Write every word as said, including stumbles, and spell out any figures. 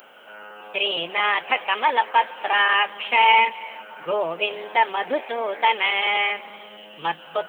Srinath कमलपत्राक्ष Govind Madhusudan मत्पुत्र